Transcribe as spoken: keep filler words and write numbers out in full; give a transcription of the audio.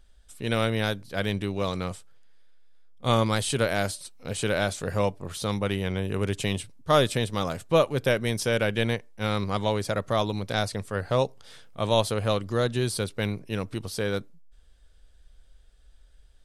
You know, I mean, I I didn't do well enough. Um, I should have asked. I should have asked for help or somebody, and it would have changed, probably changed my life. But with that being said, I didn't. Um, I've always had a problem with asking for help. I've also held grudges. That's been, you know, people say that